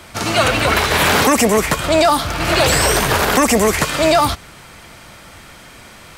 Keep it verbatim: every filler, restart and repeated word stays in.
민경, 민경. 블로킹, 블로킹. 민경, 민경. 블로킹, 블로킹. 민경.